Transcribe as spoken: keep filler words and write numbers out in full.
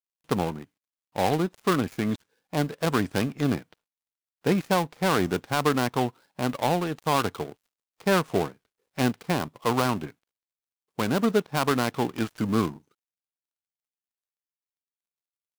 testimony, all its furnishings, and everything in it. They shall carry the tabernacle and all its articles, care for it, and camp around it. Whenever the tabernacle is to move,